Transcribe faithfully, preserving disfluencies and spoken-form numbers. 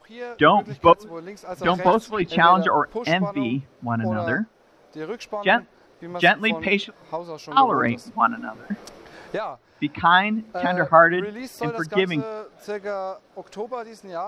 Don't, bo don't boastfully challenge or envy one another. Gent gently, patiently tolerate one another. Be kind, tender-hearted, and forgiving.